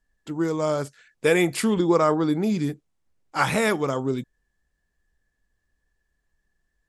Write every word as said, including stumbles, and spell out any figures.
to realize that ain't truly what I really needed. I had what I really